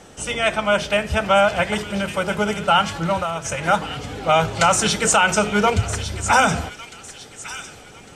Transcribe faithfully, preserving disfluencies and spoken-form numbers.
Ich singe euch einmal ein Ständchen, weil eigentlich bin ich voll der gute Gitarrenspieler und auch Sänger. War klassische Gesangsausbildung.